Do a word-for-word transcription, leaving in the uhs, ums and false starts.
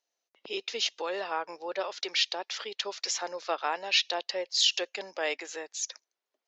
Hedwig Bollhagen wurde auf dem Stadtfriedhof des Hannoveraner Stadtteils Stöcken beigesetzt.